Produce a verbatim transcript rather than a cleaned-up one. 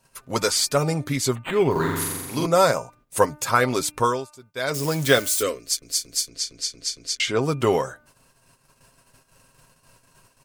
with a stunning piece of jewelry. Blue Nile. From timeless pearls to dazzling gemstones. Chill Adore.